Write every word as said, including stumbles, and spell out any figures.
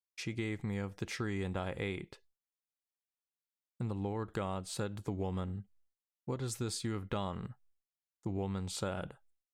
she gave me of the tree, and I ate. And the Lord God said to the woman, What is this you have done? The woman said,